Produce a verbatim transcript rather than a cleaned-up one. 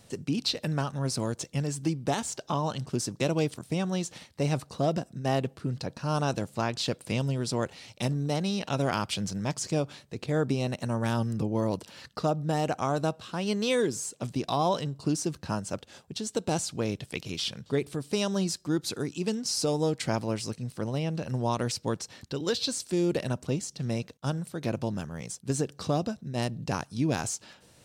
Beach and Mountain Resorts and is the best all-inclusive getaway for families. They have Club Med Punta Cana, their flagship family resort, and many other options in Mexico, the Caribbean, and around the world. Club Med are the pioneers of the all-inclusive concept, which is the best way to vacation. Great for families, groups, or even solo travelers looking for land and water sports, delicious food, and a place to make unforgettable memories. Visit club med dot u s.